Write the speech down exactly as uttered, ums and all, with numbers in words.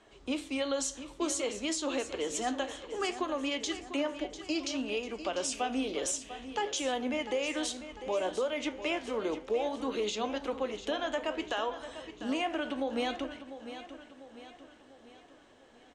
E filas, o serviço representa uma economia de tempo e dinheiro para as famílias. Tatiane Medeiros, moradora de Pedro Leopoldo, região metropolitana da capital, lembra do momento